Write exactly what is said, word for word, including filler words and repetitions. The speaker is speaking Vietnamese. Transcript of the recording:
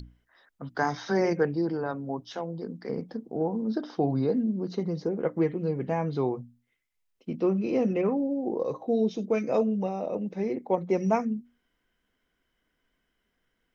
Còn cà phê gần như là một trong những cái thức uống rất phổ biến với trên thế giới, đặc biệt với người Việt Nam rồi. Thì tôi nghĩ là nếu ở khu xung quanh ông mà ông thấy còn tiềm năng